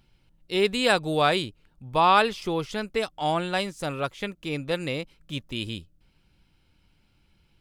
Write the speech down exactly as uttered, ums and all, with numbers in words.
एह्‌दी अगुआई बाल शोशण ते ऑनलाइन संरक्षण केंद्र ने कीती ही।